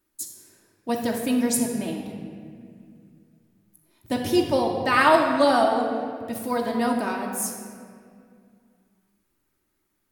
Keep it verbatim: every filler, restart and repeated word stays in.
what their fingers have made. The people bow low before the no gods.